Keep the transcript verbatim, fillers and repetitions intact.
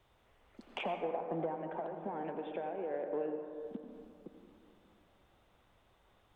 travelled up and down the coastline of Australia. It was